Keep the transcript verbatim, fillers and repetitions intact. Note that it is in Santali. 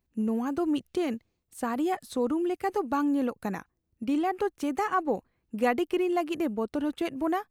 ᱱᱚᱶᱟ ᱫᱚ ᱢᱤᱫᱴᱟᱝ ᱥᱟᱹᱨᱤᱭᱟᱜ ᱥᱳᱨᱩᱢ ᱞᱮᱠᱟ ᱫᱚ ᱵᱟᱝ ᱧᱮᱞᱚᱜ ᱠᱟᱱᱟ ᱾ ᱰᱤᱞᱟᱨ ᱫᱚ ᱪᱮᱫᱟᱜ ᱟᱵᱚ ᱜᱟᱹᱰᱤ ᱠᱤᱨᱤᱧ ᱞᱟᱹᱜᱤᱫᱼᱮ ᱵᱚᱛᱚᱨ ᱦᱚᱪᱚᱭᱮᱫ ᱵᱚᱱᱟ ?